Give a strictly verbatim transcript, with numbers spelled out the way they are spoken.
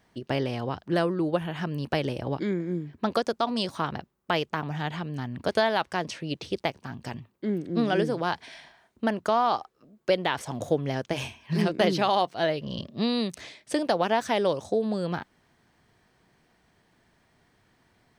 ไปแล้วอะแล้วรู้วัฒนธรรมนี้ไปแล้วอะมันก็จะต้องมีความแบบไปตามวัฒนธรรมนั้นก็จะได้รับการ treat ที่แตกต่างกันเรารู้สึกว่ามันก็เป็นดาบสองคมแล้วแต่แล้วแต่ชอบอะไรอย่างงี้อืมซึ่งแต่ว่าถ้าใครโหลดคู่มือมา